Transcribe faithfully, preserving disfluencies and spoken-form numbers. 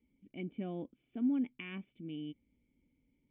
until someone asked me,